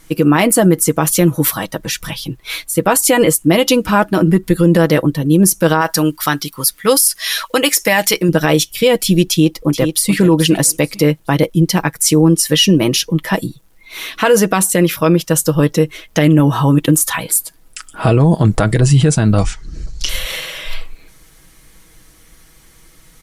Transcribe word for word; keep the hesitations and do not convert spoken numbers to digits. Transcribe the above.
gemeinsam mit Sebastian Hofreiter besprechen. Sebastian ist Managing Partner und Mitbegründer der Unternehmensberatung Quanticus Plus und Experte im Bereich Kreativität und der psychologischen Aspekte bei der Interaktion zwischen Mensch und K I. Hallo Sebastian, ich freue mich, dass du heute dein Know-how mit uns teilst. Hallo und danke, dass ich hier sein darf.